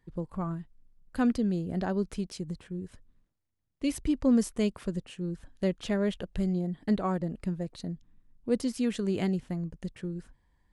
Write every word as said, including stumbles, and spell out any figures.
people cry. Come to me, and I will teach you the truth. These people mistake for the truth their cherished opinion and ardent conviction, which is usually anything but the truth.